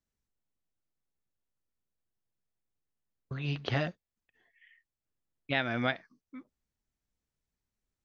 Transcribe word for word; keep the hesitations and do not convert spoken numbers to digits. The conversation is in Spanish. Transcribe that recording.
Uy, ya, ya me,